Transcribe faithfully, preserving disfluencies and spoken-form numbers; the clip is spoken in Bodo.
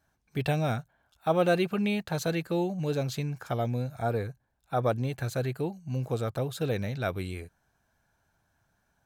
बिथाङा आबादारिफोरनि थासारिखौ मोजांसिन खालामो आरो आबादनि थासारिखौ मुंख'जाथाव सोलायनाय लाबोयो।